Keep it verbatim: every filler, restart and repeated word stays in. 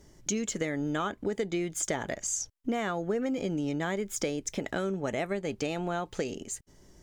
due to their not with a dude status. Now, women in the United States can own whatever they damn well please.